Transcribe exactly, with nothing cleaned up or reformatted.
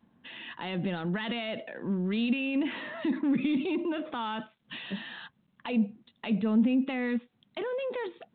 I have been on Reddit reading, reading the thoughts. I, I don't think there's, I don't think there's